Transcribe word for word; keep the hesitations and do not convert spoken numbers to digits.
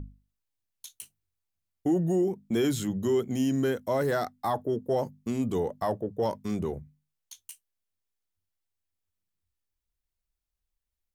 Ugwu na-ezugo n'ime ọhịa akwụkwọ ndụ akwụkwọ ndụ.